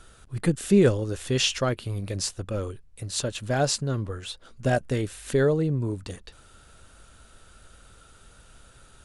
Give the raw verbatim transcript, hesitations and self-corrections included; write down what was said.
We could feel the fish striking against the boat in such vast numbers that they fairly moved it.